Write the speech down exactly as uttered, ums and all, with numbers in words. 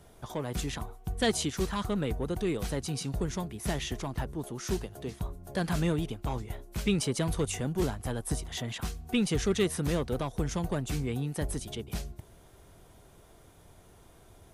后来居上了。在起初，他和美国的队友在进行混双比赛时状态不足，输给了对方，但他没有一点抱怨，并且将错全部揽在了自己的身上，并且说这次没有得到混双冠军原因在自己这边。